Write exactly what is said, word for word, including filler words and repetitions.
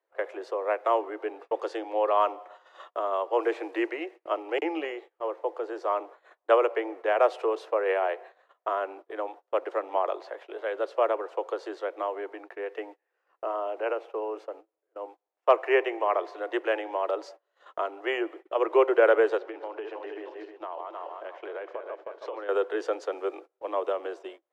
actually. So right now we've been focusing more on uh, Foundation D B, and mainly our focus is on developing data stores for A I and, you know, for different models, actually, right? That's what our focus is right now. We have been creating uh, data stores and, you know, for creating models, you know, deep learning models. And we, our go-to database has been Foundation D B now, now actually, right, for, for so many other reasons, and when one of them is the